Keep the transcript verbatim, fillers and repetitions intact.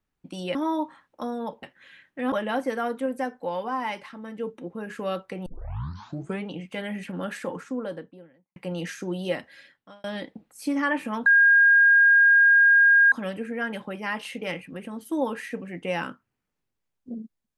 低。然后，嗯，然后我了解到就是在国外，他们就不会说跟你除非你是真的是什么手术了的病人给你输液。嗯，其他的时候可能就是让你回家吃点维生素，是不是这样？嗯。